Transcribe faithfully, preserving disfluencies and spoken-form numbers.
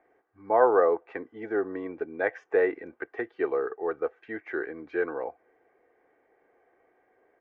Morrow can either mean the next day in particular or the future in general.